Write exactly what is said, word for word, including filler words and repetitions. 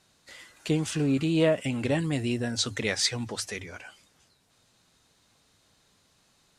que influiría en gran medida en su creación posterior.